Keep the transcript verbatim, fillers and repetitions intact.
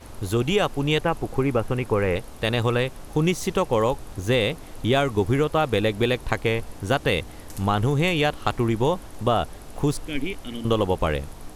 যদি আপুনি এটা পুখুৰী বাছনি কৰে, তেনেহ'লে সুনিশ্চিত কৰক যে ইয়াৰ গভীৰতা বেলেগ বেলেগ থাকে যাতে মানুহে ইয়াত সাঁতুৰিব বা খোজ কাঢ়ি আনন্দ ল'ব পাৰে।